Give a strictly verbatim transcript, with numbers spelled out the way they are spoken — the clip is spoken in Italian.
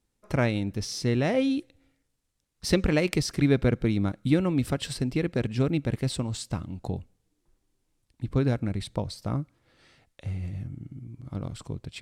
attraente. Se lei, sempre lei che scrive per prima, io non mi faccio sentire per giorni perché sono stanco. Mi puoi dare una risposta? Eh, allora, ascoltaci.